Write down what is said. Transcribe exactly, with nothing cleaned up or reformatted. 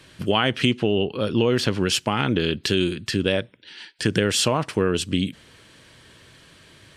why people, uh, lawyers have responded to to that, to their software is be